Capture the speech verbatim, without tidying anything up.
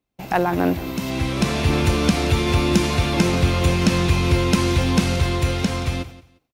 erlangen.